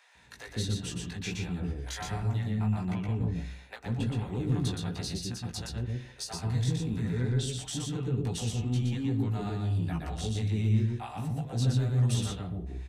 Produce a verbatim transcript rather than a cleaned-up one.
který se uskutečnil řádně a naplno, neboť loni v roce dva tisíce dvacet zákeřný vir způsobil posunutí jeho konání na později a v omezeném rozsahu.